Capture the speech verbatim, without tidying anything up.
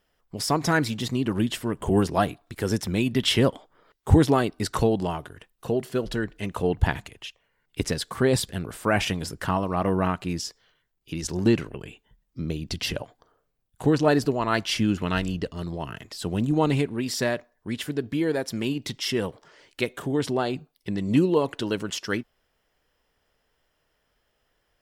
Well, sometimes you just need to reach for a Coors Light because it's made to chill. Coors Light is cold lagered, cold filtered, and cold packaged. It's as crisp and refreshing as the Colorado Rockies. It is literally made to chill. Coors Light is the one I choose when I need to unwind. So when you want to hit reset, reach for the beer that's made to chill. Get Coors Light in the new look delivered straight